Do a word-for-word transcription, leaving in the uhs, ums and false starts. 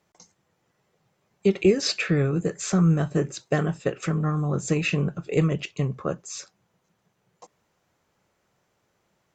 It is true that some methods benefit from normalization of image inputs.